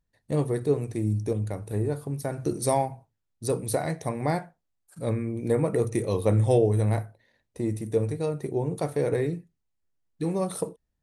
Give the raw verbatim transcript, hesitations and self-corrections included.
Nhưng mà với Tường thì Tường cảm thấy là không gian tự do, rộng rãi, thoáng mát. Ừm, nếu mà được thì ở gần hồ chẳng hạn, thì thì Tường thích hơn, thì uống cà phê ở đấy. Đúng rồi, không